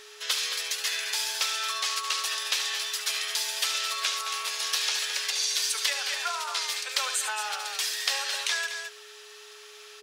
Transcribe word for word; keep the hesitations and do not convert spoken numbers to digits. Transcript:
So get it wrong, I know it's hard.